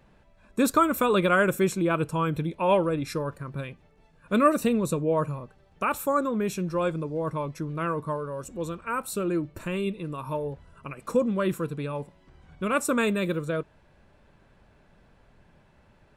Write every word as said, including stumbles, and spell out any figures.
This kind of felt like it artificially added time to the already short campaign. Another thing was a Warthog. That final mission driving the Warthog through narrow corridors was an absolute pain in the hole, and I couldn't wait for it to be over. Now that's the main negatives out.